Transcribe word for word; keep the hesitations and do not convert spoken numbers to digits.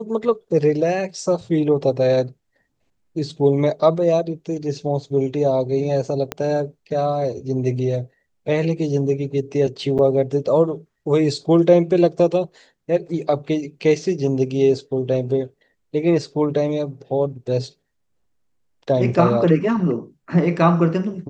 मतलब रिलैक्स सा फील होता था यार स्कूल में। अब यार इतनी रिस्पॉन्सिबिलिटी आ गई है, ऐसा लगता है यार क्या जिंदगी है। पहले की जिंदगी कितनी अच्छी हुआ करती थी, और वही स्कूल टाइम पे लगता था यार ये अब के, कैसी जिंदगी है स्कूल टाइम पे। लेकिन स्कूल टाइम यार बहुत बेस्ट टाइम एक था काम यार। करें क्या हम लोग, एक काम करते हैं हम लोग,